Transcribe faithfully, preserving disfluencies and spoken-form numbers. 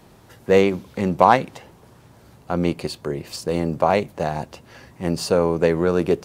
They invite amicus briefs. They invite that. And so they really get